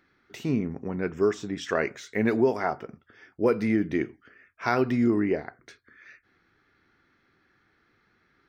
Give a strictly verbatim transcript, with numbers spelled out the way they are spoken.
team when adversity strikes, and it will happen. What do you do? How do you react?